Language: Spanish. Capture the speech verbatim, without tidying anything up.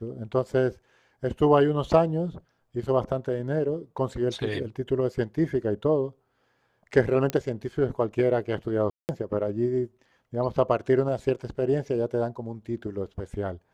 Entonces, estuvo ahí unos años, hizo bastante dinero, consiguió el, tit- Sí, el título de científica y todo, que realmente científico es cualquiera que ha estudiado ciencia, pero allí, digamos, a partir de una cierta experiencia ya te dan como un título especial.